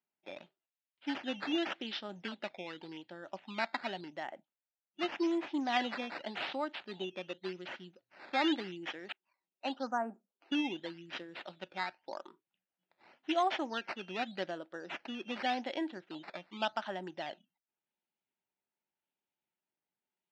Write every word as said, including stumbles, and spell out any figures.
He's the Geospatial Data Coordinator of Mapa Calamidad. This means he manages and sorts the data that they receive from the users and provides to the users of the platform. He also works with web developers to design the interface of Mapa Calamidad.